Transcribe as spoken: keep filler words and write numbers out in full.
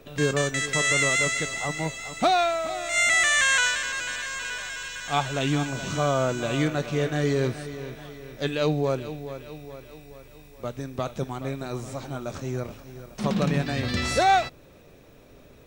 ديروني تفضلوا عذابك تحموا. احلى عيون الخال، عيونك يا نايف الاول، بعدين بعتم علينا الصحن الاخير. تفضل يا نايف.